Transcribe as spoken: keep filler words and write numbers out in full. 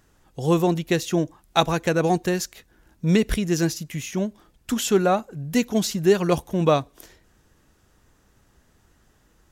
Revendications abracadabrantesques, mépris des institutions, tout cela déconsidère leur combat.